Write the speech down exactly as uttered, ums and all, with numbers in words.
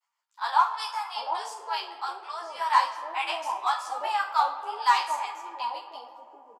Along with the need to squint or close your eyes, headaches also may accompany light sensitivity.